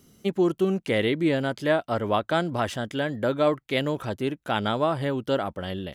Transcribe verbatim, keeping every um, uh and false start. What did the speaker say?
तांणी परतून कॅरिबियनांतल्या अरवाकान भाशांतल्यान डगआउट कॅनो खातीर कानावा हें उतर आपणायल्लें.